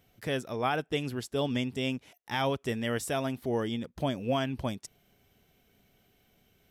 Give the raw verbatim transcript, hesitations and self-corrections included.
because a lot of things were still minting out and they were selling for, you know, zero point one, zero point two.